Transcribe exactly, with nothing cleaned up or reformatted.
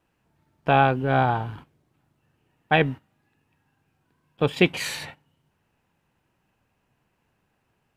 tag uh, five to six